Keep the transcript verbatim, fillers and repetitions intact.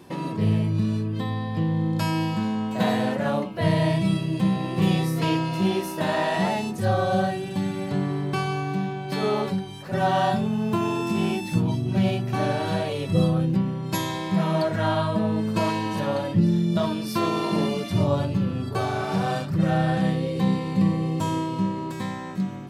เด่นแต่เราเป็นนิสิตที่แสนจนทุกครั้งที่ทุกข์ไม่เคยบ่นเพราะเราคนจนต้องสู้ทนกว่าใคร